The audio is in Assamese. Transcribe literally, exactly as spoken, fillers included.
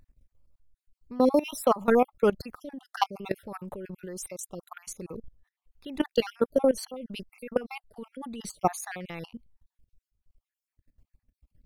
মই চহৰৰ প্ৰতিখন দোকানলৈ ফোন কৰিবলৈ চেষ্টা কৰিছিলোঁ, কিন্তু তেওঁলোকৰ ওচৰত বিক্ৰীৰ বাবে কোনো ডিছৱাশ্বাৰ নাই।